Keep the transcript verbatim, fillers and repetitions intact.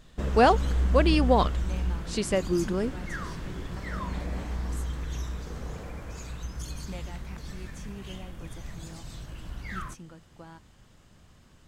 "Well, what do you want?" she said rudely.